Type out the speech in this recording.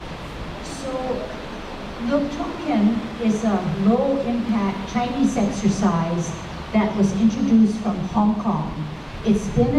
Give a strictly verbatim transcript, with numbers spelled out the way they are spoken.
So, Ngoc Trong Kin is a low-impact Chinese exercise that was introduced from Hong Kong. It's been